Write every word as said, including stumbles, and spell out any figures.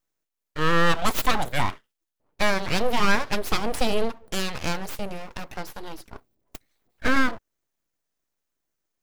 Uh, let's start with that. Um, I'm Zara, I'm seventeen, and I'm a senior at Coastal High School. Um,